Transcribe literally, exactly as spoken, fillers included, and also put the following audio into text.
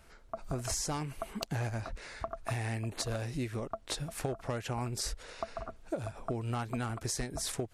of the sun, uh, and uh, you've got uh, four protons, uh, or ninety-nine percent is four